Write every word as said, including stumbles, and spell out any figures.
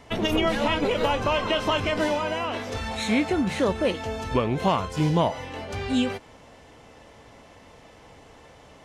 时政社会，文化经贸，以